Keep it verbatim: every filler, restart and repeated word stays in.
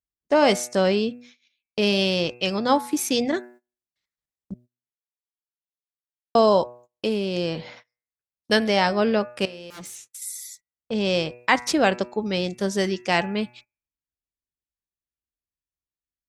Estoy eh, en una oficina o, eh, donde hago lo que es eh, archivar documentos, dedicarme